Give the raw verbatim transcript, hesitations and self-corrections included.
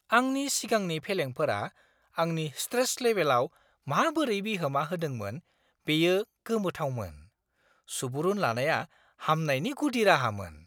आंनि सिगांनि फेलेंफोरा आंनि स्ट्रेस लेभेलआव माबोरै बिहोमा होदोंमोन बेयो गोमोथावमोन। सुबुरुन लानाया हामनायनि गुदि राहामोन।